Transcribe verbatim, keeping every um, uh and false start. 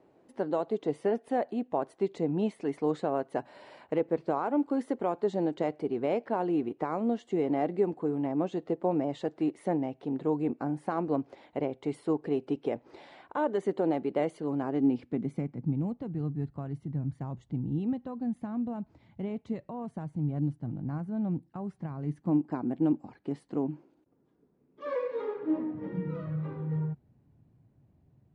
Dotiče srca i podstiče misli slušalaca repertoarom koji se proteže na četiri veka, ali i vitalnošću i energijom koju ne možete pomešati sa nekim drugim ansamblom, reči su kritike. A da se to ne bi desilo u narednih pedesetak minuta, bilo bi od koristi da vam saopštim i ime tog ansambla. Reč je o sasvim jednostavno nazvanom australijskom kamernom orkestru.